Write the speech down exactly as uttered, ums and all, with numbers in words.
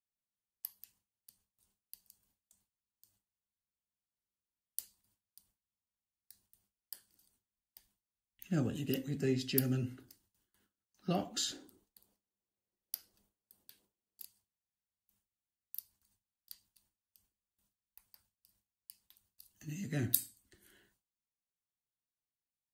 You know what you get with these German locks. And there you go.